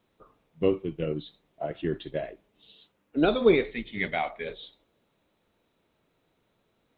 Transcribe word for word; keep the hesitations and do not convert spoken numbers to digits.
both of those uh, here today. Another way of thinking about this